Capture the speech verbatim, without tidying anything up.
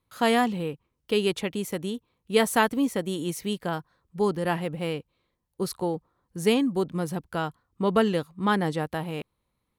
خیال ہے کہ یہ چھٹی صدی یا ساتویں صدی عیسوی کا بدھ راہب ہے اس کو زین بدھ مذہب کا مبلغ مانا جاتا ہے ۔